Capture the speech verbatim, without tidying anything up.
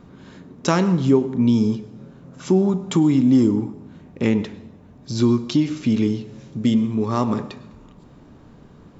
Tan Yeok Nee, Foo Tui Liew, and Zulkifli bin Mohamed.